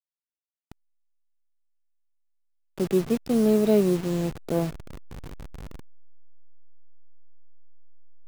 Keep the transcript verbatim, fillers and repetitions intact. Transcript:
победитель на евровидении кто